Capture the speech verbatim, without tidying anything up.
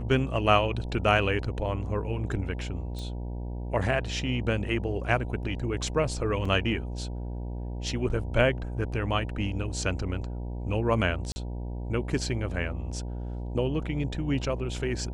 been allowed to dilate upon her own convictions, or had she been able adequately to express her own ideas, she would have begged that there might be no sentiment, no romance, no kissing of hands, no looking into each other's faces.